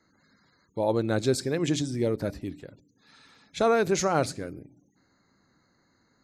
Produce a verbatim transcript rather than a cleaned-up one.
با آب نجس که نمیشه چیز دیگر رو تطهیر کرد. شرایطش رو عرض کردیم.